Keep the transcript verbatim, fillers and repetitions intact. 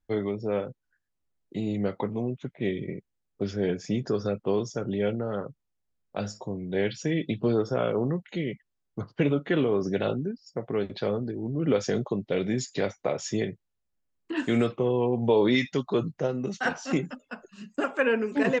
juego, o sea, y me acuerdo mucho que, pues, eh, sí, o sea, todos salían a, a esconderse y pues, o sea, uno que, me acuerdo que los grandes aprovechaban de uno y lo hacían contar que hasta cien y uno todo bobito contando hasta cien. Pero nunca le